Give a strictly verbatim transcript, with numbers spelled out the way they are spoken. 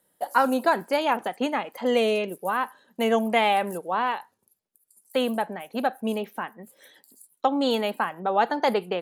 เอานี้ก่อนเจ๊อยากจัดที่ไหนทะเลหรือว่าในโรงแรมหรือว่าธีมแบบไหนที่แบบมีในฝันต้องมีในฝันแบบว่าตั้งแต่เด็ก